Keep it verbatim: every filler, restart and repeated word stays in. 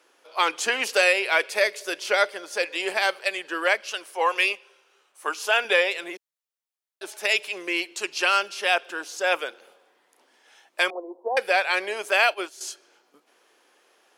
On Tuesday, I texted Chuck and said, do you have any direction for me for Sunday? And he is taking me to John chapter seven. And when he said that, I knew that was